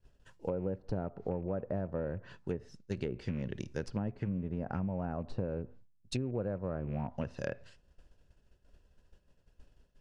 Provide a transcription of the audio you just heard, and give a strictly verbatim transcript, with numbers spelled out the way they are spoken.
or lift up or whatever with the gay community. That's my community. I'm allowed to do whatever I want with it.